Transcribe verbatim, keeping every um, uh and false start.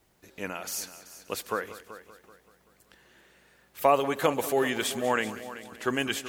in us. Let's pray. Father, we come before you this morning with tremendous